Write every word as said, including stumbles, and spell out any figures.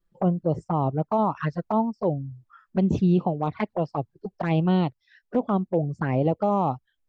คนตรวจสอบแล้วก็อาจจะต้องส่งบัญชีของวัดให้ตรวจสอบทุกๆไตรมาสเพื่อความโปร่งใสแล้วก็